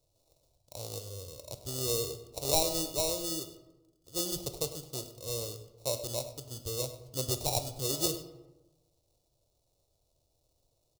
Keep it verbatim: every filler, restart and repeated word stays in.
Og, og det, så jeg er, jeg er rimelig fortrystningsfuld øh, for, at det nok skal blive bedre. Men det er klart, vi kan ikke